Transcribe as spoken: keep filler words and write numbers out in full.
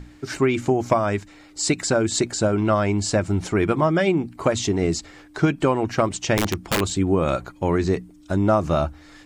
three four five, six oh six oh nine seven three. But my main question is, could Donald Trump's change of policy work, or is it another